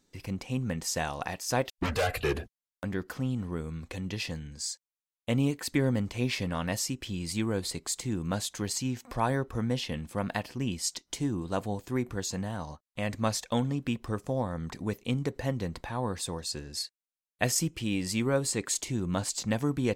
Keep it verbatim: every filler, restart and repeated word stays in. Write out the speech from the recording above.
The containment cell at Site redacted under clean room conditions. Any experimentation on S C P zero six two must receive prior permission from at least two Level three personnel, and must only be performed with independent power sources. S C P zero six two must never be